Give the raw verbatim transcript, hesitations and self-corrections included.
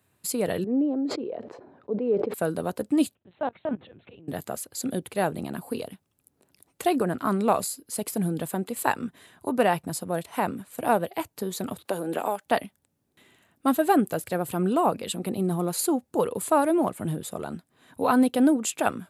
museer, Linnémuseet. Och det är till följd av att ett nytt besökscentrum ska inrättas som utgrävningarna sker. Trädgården anlades sextonhundrafemtiofem och beräknas ha varit hem för över ettusenåttahundra arter. Man förväntas gräva fram lager som kan innehålla sopor och föremål från hushållen. Och Annika Nordström,